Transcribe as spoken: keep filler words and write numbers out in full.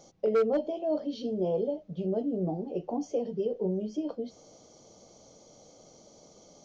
Le modèle originel du monument est conservé au musée russe.